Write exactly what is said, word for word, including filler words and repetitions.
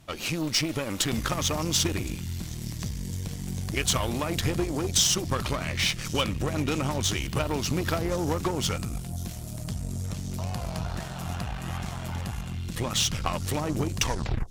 A huge event in Quezon City. It's a light heavyweight super clash when Brandon Halsey battles Mikhail Rogozin. Plus a flyweight tournament.